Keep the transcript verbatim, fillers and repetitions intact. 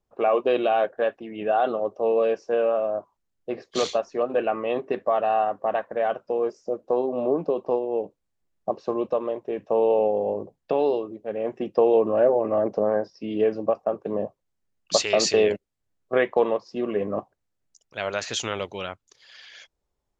aplaude la creatividad, ¿no? Toda esa explotación de la mente para, para crear todo esto, todo un mundo, todo, absolutamente todo, todo diferente y todo nuevo, ¿no? Entonces sí es bastante, bastante sí, sí. reconocible, ¿no? La verdad es que es una locura.